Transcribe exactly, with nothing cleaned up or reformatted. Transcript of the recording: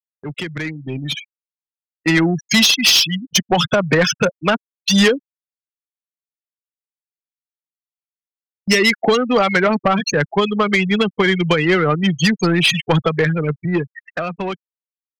eu quebrei um deles, eu fiz xixi de porta aberta na pia. E aí, quando a melhor parte é, quando uma menina foi ali no banheiro, ela me viu fazendo xixi de porta aberta na pia, ela falou